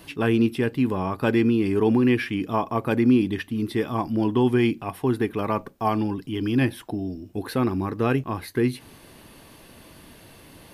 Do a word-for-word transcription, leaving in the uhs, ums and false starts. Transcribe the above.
La inițiativa Academiei Române și a Academiei de Științe a Moldovei a fost declarat Anul Eminescu. Oxana Mardari, astăzi.